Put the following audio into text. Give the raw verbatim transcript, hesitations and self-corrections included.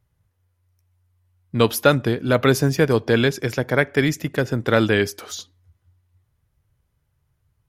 No obstante, la presencia de hoteles es la característica central de estos.